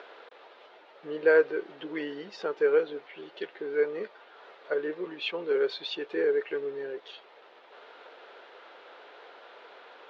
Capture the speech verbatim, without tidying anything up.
Milad Doueihi s'intéresse depuis quelques années à l'évolution de la société avec le numérique.